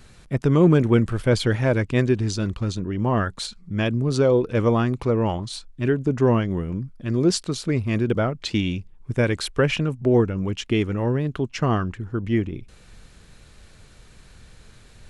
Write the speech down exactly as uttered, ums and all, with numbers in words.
At the moment when Professor Haddock ended his unpleasant remarks, Mademoiselle Eveline Clarence entered the drawing-room and listlessly handed about tea with that expression of boredom which gave an oriental charm to her beauty.